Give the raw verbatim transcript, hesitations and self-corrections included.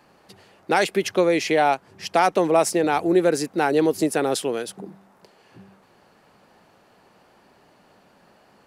Najšpičkovejšia štátom vlastnená univerzitná nemocnica na Slovensku.